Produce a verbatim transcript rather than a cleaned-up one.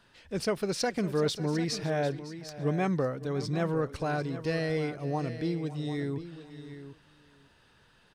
And so for the second verse, Maurice had, remember, there was never a cloudy day, I want to be with you.